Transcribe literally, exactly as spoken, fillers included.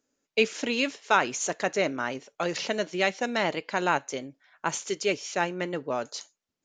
Ei phrif faes academaidd oedd Llenyddiaeth America Ladin a Astudiaethau Menywod.